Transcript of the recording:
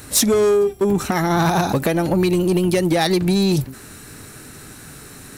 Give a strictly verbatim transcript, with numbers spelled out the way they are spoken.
Let's go. Huwag ka nang umiling-iling dyan, Jollibee.